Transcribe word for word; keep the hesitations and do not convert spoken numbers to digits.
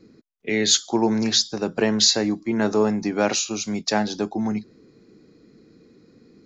És columnista de premsa i opinador en diversos mitjans de comunicació.